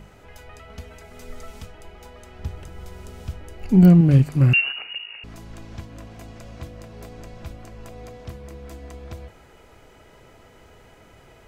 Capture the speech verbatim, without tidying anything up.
Then make my